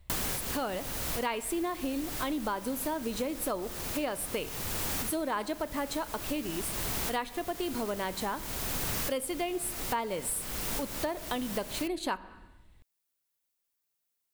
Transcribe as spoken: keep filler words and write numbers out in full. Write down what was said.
स्थळ रायसिना हिल आणि बाजूचा विजय चौक हे असते, जो राजपथाच्या अखेरीस राष्ट्रपती भवनाच्या प्रेसिडेंट्स पॅलेस उत्तर आणि दक्षिण शाखा